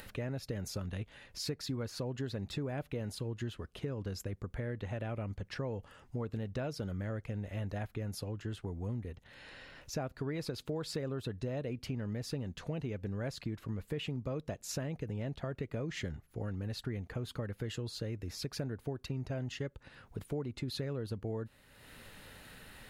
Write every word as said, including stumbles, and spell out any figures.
Afghanistan Sunday, six U S soldiers and two Afghan soldiers were killed as they prepared to head out on patrol. More than a dozen American and Afghan soldiers were wounded. South Korea says four sailors are dead, eighteen are missing, and twenty have been rescued from a fishing boat that sank in the Antarctic Ocean. Foreign Ministry and Coast Guard officials say the six hundred fourteen ton ship with forty-two sailors aboard